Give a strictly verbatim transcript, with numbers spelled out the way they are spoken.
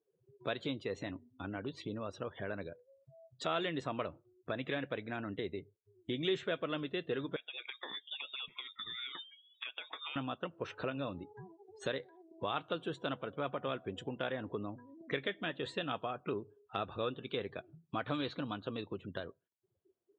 పరిచయం చేశాను అన్నాడు శ్రీనివాసరావు హేళనగా. చాలండి సంబడం, పనికిరాని పరిజ్ఞానం అంటే ఇదే. ఇంగ్లీష్ పేపర్లు అమ్మితే తెలుగు పేపర్ల మాత్రం పుష్కలంగా ఉంది. సరే, వార్తలు చూసి తన ప్రతిభా పటవాలు పెంచుకుంటారే అనుకుందాం. క్రికెట్ మ్యాచ్ వస్తే నా పాటలు ఆ భగవంతుడికే ఎరిక. మఠం వేసుకుని మంచం మీద కూర్చుంటారు.